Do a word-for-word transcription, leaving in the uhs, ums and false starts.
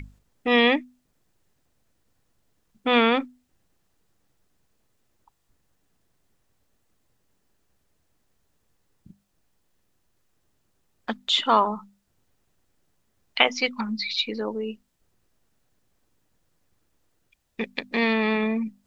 हम्म। हम्म। अच्छा, ऐसी कौन सी चीज हो गई? हम्म,